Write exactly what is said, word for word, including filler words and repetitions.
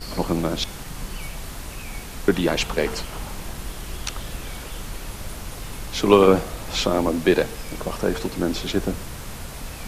Nog een uh, die hij spreekt. Zullen we samen bidden? Ik wacht even tot de mensen zitten.